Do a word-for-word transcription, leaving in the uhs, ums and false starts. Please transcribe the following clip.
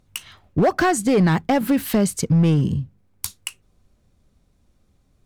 Workers' Day na every first May.